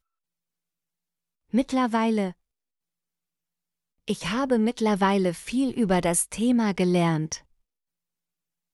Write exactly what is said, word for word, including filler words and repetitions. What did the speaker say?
Mittlerweile. Ich habe mittlerweile viel über das Thema gelernt.